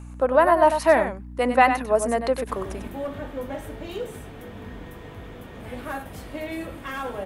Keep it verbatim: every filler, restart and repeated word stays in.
But when I left home, the inventor was in a difficulty. You warm up your recipes. You have two hours.